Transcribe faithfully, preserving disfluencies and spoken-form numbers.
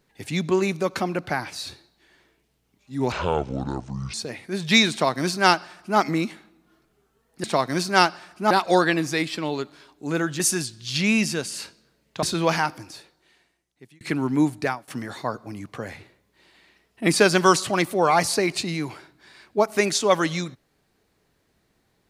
If you believe they'll come to pass, you will have whatever you say. This is Jesus talking. This is not, not me. He's talking. This is not, not, not organizational liturgy. This is Jesus talking. This is what happens if you can remove doubt from your heart when you pray. And he says in verse twenty-four, I say to you, what things soever you